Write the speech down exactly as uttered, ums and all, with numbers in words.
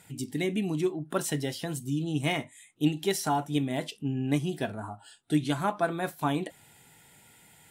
जितने भी मुझे ऊपर सजेशंस दी हुई हैं इनके साथ ये मैच नहीं कर रहा। तो यहाँ पर मैं फाइंड